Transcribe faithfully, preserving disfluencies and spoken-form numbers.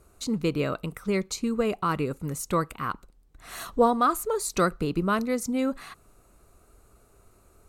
video and clear two-way audio from the Stork app. While Massimo's Stork baby monitors knew,